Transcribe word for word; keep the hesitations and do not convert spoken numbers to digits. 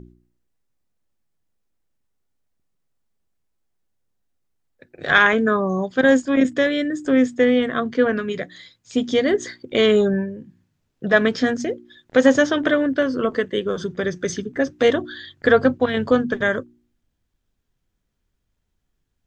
Ay, no, pero estuviste bien, estuviste bien. Aunque bueno, mira, si quieres, em, dame chance. Pues esas son preguntas, lo que te digo, súper específicas, pero creo que puedo encontrar